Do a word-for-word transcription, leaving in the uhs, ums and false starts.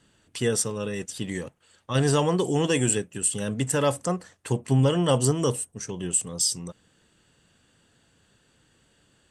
piyasalara etkiliyor. Aynı zamanda onu da gözetliyorsun. Yani bir taraftan toplumların nabzını da tutmuş oluyorsun aslında.